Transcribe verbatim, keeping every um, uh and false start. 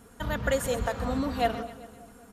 representa como mujer